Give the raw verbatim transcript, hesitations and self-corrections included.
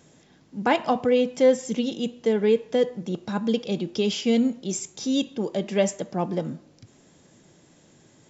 Bike operators reiterated the public education is key to address the problem.